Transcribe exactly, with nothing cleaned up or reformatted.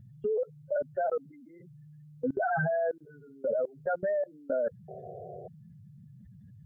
سوء التربية الأهل، وكمان